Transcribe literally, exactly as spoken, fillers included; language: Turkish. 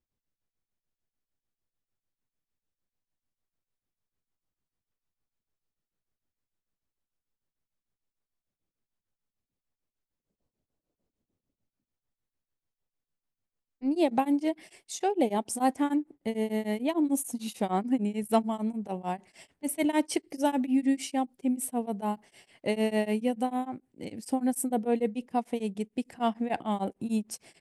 Niye? Bence şöyle yap, zaten, eee, yalnızsın şu an, hani, zamanın da var. Mesela çık güzel bir yürüyüş yap temiz havada, eee, ya da, eee, sonrasında böyle bir kafeye git, bir kahve al, iç.